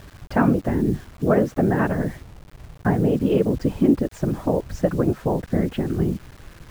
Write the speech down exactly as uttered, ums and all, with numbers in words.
Tell me then, what is the matter? I may be able to hint at some hope, said Wingfold very gently.